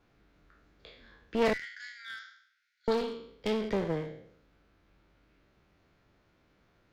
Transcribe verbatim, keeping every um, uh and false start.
Первый канал эн тэ вэ.